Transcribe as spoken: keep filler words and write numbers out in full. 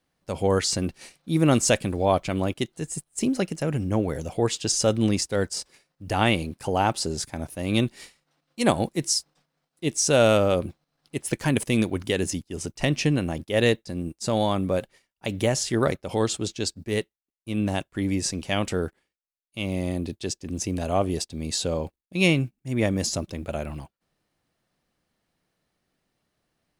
the horse. And even on second watch, I'm like, it, it, it seems like it's out of nowhere. The horse just suddenly starts dying, collapses kind of thing. And, you know, it's, it's, uh, it's the kind of thing that would get Ezekiel's attention, and I get it and so on. But I guess you're right. The horse was just bit in that previous encounter, and it just didn't seem that obvious to me. So again, maybe I missed something, but I don't know.